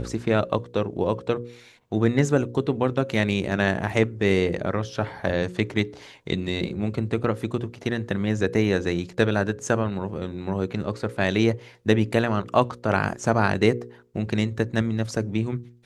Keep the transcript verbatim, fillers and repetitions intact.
نفسي فيها اكتر واكتر. وبالنسبة للكتب برضك يعني أنا أحب أرشح فكرة إن ممكن تقرأ في كتب كتير عن التنمية الذاتية، زي كتاب العادات السبع المراه- المراهقين الأكثر فعالية. ده بيتكلم عن أكتر ع- سبع عادات ممكن أنت تنمي نفسك بيهم